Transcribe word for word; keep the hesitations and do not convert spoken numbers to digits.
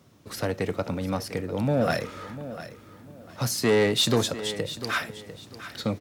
されている方もいますけれども、はい、発声指導者として、はい、その